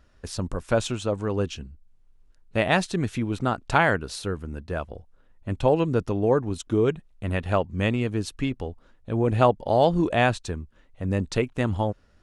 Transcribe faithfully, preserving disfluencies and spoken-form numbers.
by some professors of religion. They asked him if he was not tired of serving the devil, and told him that the Lord was good and had helped many of his people and would help all who asked him and then take them home.